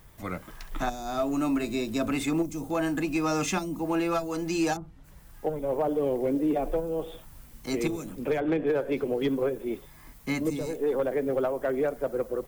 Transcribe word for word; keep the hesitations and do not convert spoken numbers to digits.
a un hombre que, que aprecio mucho, Juan Enrique Badoyán. ¿Cómo le va? Buen día. Hola Osvaldo, buen día a todos. Este, eh, bueno. Realmente es así, como bien vos decís. Este... Muchas veces dejo a la gente con la boca abierta, pero por,